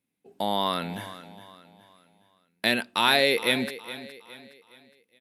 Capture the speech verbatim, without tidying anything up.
on, and I am